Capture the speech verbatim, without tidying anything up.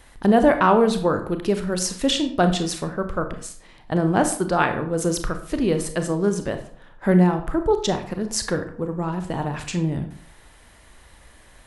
Another hour's work would give her sufficient bunches for her purpose, and unless the dyer was as perfidious as Elizabeth, her now purple-jacketed skirt would arrive that afternoon.